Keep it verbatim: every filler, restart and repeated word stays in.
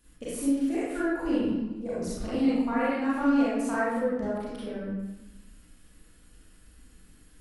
It seemed fit for a queen, yet was plain and quiet enough on the outside for a dove to carry.